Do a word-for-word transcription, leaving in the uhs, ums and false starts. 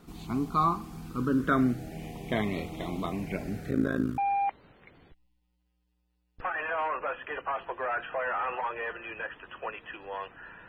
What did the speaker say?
sẵn có ở bên trong càng ngày càng bận rộn thêm lên.